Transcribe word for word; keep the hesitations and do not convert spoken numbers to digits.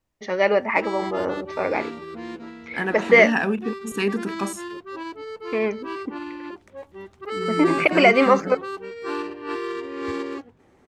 شغال ولا حاجه بقوم بتفرج عليه. انا بس بحبها قوي فيلم سيدة القصر. مم. بس انت من بتحب القديم الافلام اصلا؟